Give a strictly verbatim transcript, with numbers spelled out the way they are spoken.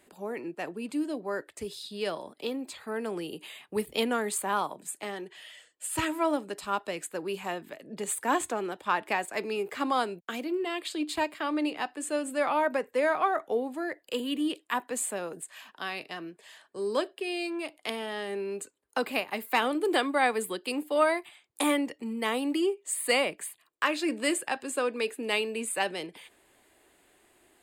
important that we do the work to heal internally within ourselves. And several of the topics that we have discussed on the podcast, I mean, come on, I didn't actually check how many episodes there are, but there are over eighty episodes. I am looking and, okay, I found the number I was looking for, and ninety-six. Actually, this episode makes ninety-seven.